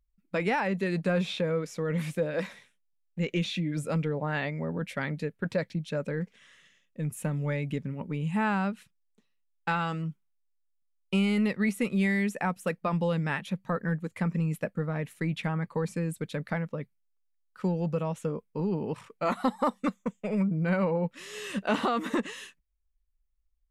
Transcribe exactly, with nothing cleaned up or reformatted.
but yeah, it, it does show sort of the the issues underlying where we're trying to protect each other in some way, given what we have. Um, in recent years, apps like Bumble and Match have partnered with companies that provide free trauma courses, which I'm kind of like, cool, but also, ooh, um, oh no. Um,